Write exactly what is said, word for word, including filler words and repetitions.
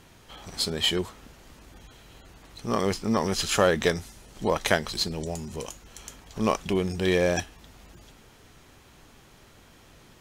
That's an issue. So I'm not going to, I'm not going to try again. Well, I can because it's in a one, but I'm not doing the uh,